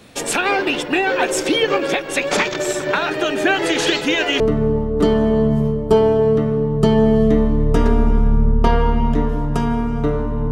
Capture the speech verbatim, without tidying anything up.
Ich zahle nicht mehr als vierundvierzig Cent. achtundvierzig steht hier die...